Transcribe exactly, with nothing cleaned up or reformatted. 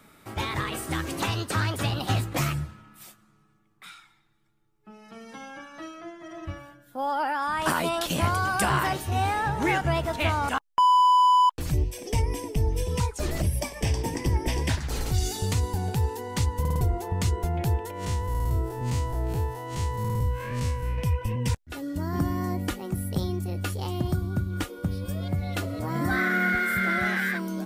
that I stuck ten times in his back. For I, I can't die. Really break a can't die.